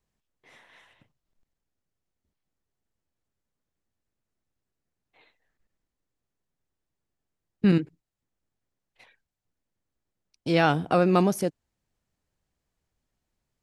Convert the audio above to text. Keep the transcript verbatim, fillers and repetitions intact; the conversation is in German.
Hm. Ja, aber man muss ja